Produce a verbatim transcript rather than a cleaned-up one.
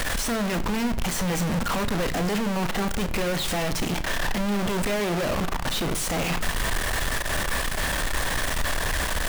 some of your green pessimism and cultivate a little more healthy girlish vanity, and you will do very well, she would say.